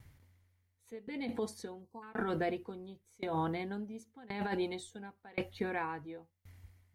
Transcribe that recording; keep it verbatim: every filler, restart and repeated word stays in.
Sebbene fosse un carro da ricognizione, non disponeva di nessun apparecchio radio.